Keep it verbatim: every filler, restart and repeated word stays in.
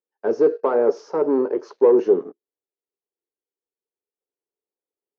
as if by a sudden explosion.